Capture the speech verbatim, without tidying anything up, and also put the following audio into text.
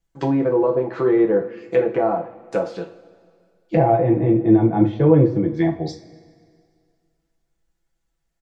believe in a loving creator and a God, Dustin. Yeah, and, and, and I'm, I'm showing some examples